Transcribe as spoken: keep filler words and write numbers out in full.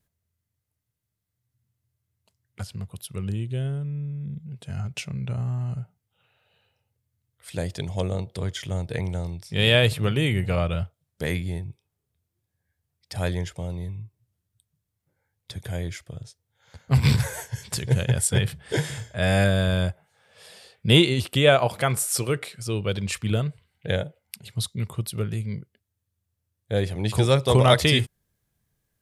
Lass mich mal kurz überlegen. Der hat schon da... Vielleicht in Holland, Deutschland, England. Ja, ja, ich überlege gerade. Belgien, Italien, Spanien, Türkei, Spaß. Türkei, ja, safe. äh, nee, ich gehe ja auch ganz zurück, so bei den Spielern. Ja. Ich muss nur kurz überlegen. Ja, ich habe nicht Ko- gesagt, ob aktiv.